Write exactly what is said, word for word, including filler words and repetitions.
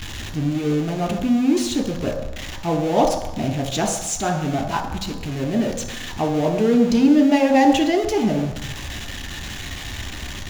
The mule may not have been used to the whip. A wasp may have just stung him at that particular minute. A wandering demon may have entered into him.